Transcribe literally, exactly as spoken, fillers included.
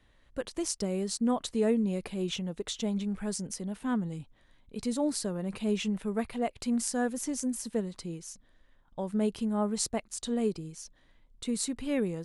But this day is not the only occasion of exchanging presents in a family. It is also an occasion for recollecting services and civilities, of making our respects to ladies, to superiors